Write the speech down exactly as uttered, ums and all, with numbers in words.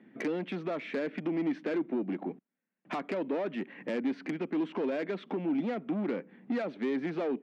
vacantes da chefe do Ministério Público. Raquel Dodge é descrita pelos colegas como linha dura e, às vezes, ao